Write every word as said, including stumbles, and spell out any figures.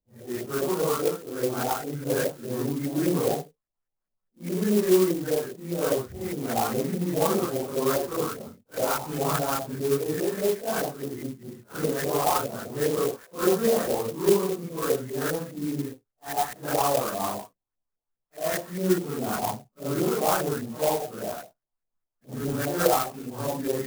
They prefer this, or they might not inject, or they would be renal. Even if they would inject the seed I was speaking about, it would be wonderful for the right person. That's what I have to do. It makes sense. It makes a lot of sense. Okay, so, for example, if we're looking for a guaranteed X dollar amount, X years from now, so we would find we can solve for that. And we can measure options and help you